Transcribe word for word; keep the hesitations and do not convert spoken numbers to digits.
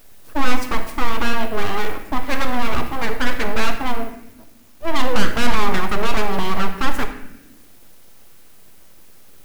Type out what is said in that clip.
เพื่อชดเชยได้ไหมคือถ้ามันมีอะไรที่น้ำตาทำได้ที่มันที่มันบอกได้เลยเราจะไม่รังเลเราแค่